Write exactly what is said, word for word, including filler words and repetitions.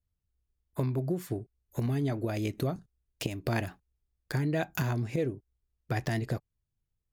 Omu bugufu omwanya gwayetwa Kampala kandi aha muheru batandika